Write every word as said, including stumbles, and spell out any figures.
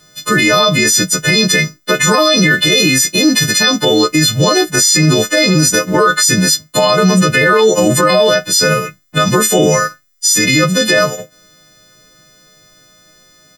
Pretty obvious it's a painting, but drawing your gaze into the temple is one of the single things that works in this bottom-of-the-barrel overall episode. Number four. City of the Devil.